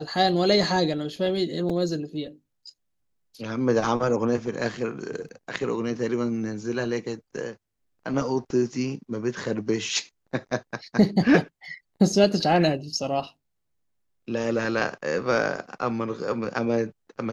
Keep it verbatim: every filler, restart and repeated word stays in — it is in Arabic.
الحان ولا اي حاجه، انا مش فاهم ايه المميز اللي فيها. يا عم ده عمل اغنيه في الاخر، اخر اغنيه تقريبا نزلها اللي هي كانت انا قطتي ما بتخربش. ما سمعتش عنها دي بصراحه. لا لا لا، اما اما اما